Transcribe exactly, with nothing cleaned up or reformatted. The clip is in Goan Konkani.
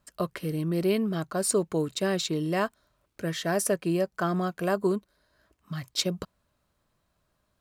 अखेरेमेरेन म्हाका सोंपोवचें आशिल्ल्या प्रशासकीय कामाक लागून मातशें